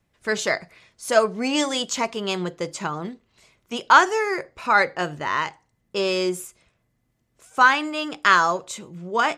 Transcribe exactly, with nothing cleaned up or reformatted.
for sure. So really checking in with the tone. The other part of that is finding out what